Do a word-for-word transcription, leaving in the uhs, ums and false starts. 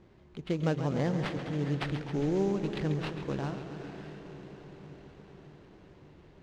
Et puis avec ma grand-mère, c'était les tricots, les crèmes au chocolat.